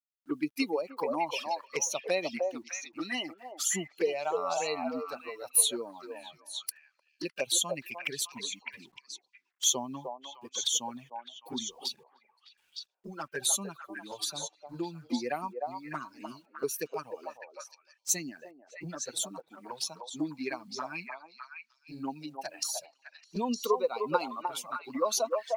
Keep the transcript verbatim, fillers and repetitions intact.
L'obiettivo è conoscere e sapere di più, non è superare l'interrogazione. Le persone che crescono di più sono le persone curiose. Una persona curiosa non dirà mai queste parole. Segnale, una persona curiosa non dirà mai non mi interessa. Non troverai mai una persona curiosa